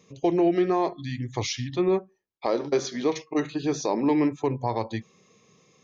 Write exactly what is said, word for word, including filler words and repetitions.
Pronomina liegen verschiedene, teilweise widersprüchliche Sammlungen von Paradigmen.